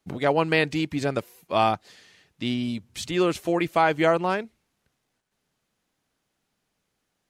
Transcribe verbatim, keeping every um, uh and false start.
We got one man deep. He's on the uh, the Steelers' forty-five-yard line.